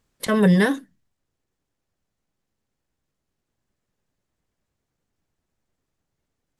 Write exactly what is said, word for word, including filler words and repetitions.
cho mình á.